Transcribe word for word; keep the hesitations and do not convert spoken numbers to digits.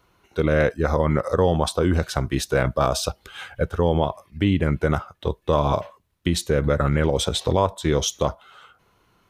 ja on Roomasta yhdeksän pisteen päässä, että Rooma viidentenä tota, pisteen verran nelosesta Laziosta,